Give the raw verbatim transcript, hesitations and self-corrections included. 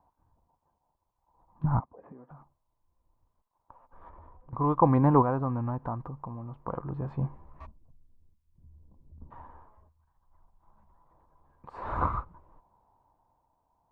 Ah, pues sí, ¿verdad? Yo creo que conviene en lugares donde no hay tanto, como en los pueblos y así.